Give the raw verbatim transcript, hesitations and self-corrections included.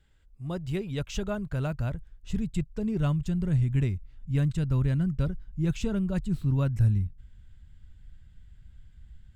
मध्ये यक्षगान कलाकार श्री चित्तनी रामचंद्र हेगडे यांच्या दौऱ्यानंतर यक्षरंगाची सुरुवात झाली.